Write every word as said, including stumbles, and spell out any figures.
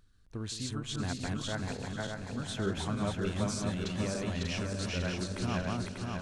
The receiver snapped and cracked, and hung up the instant he had that I would come.